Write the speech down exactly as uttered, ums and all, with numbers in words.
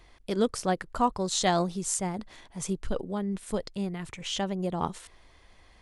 "It looks like a cockle shell," he said, as he put one foot in after shoving it off.